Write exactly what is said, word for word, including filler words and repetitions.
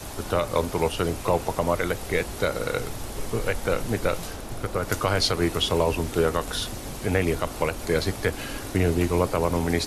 että on tulossa niin kauppakamarillekin, että, että mitä katsoin, että kahdessa viikossa lausuntoja kaksi neljä kappaletta ja sitten viime viikolla tavannut ministeri